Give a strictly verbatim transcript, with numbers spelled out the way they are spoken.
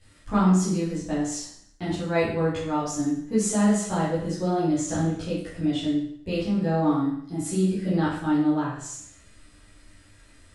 promised to do his best, and to write word to Robson, who, satisfied with his willingness to undertake the commission, bade him go on and see if he could not find the lass.